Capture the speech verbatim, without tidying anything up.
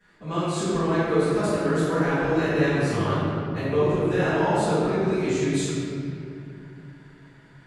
Among Supermicro's customers were Apple and Amazon, and both of them also quickly issued